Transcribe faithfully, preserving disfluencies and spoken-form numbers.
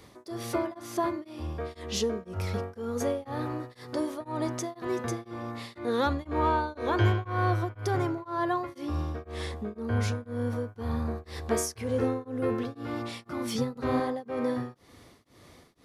de folle affamée, je m'écrie corps et âme devant l'éternité. Ramenez-moi, ramenez-moi, redonnez-moi l'envie. Non, je ne veux pas basculer dans l'oubli quand viendra la bonne heure.